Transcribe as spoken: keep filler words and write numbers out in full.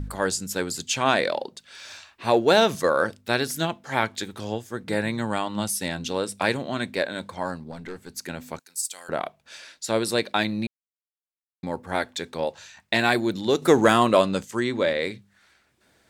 car since I was a child. However, that is not practical for getting around Los Angeles. I don't want to get in a car and wonder if it's going to fucking start up. So I was like, I need more practical. And I would look around on the freeway